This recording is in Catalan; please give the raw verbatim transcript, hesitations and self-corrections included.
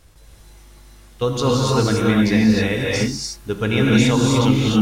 Tots els esdeveniments entre ells depenien de sols